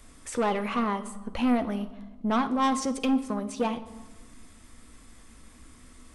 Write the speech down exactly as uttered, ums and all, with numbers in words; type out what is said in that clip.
Slater has, apparently, not lost its influence yet.